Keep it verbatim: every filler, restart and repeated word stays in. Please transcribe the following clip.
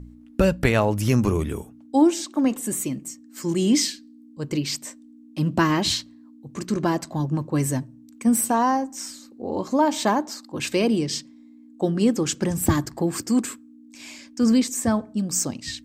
Papel de embrulho. Hoje, como é que se sente? Feliz ou triste? Em paz ou perturbado com alguma coisa? Cansado ou relaxado com as férias? Com medo ou esperançado com o futuro? Tudo isto são emoções.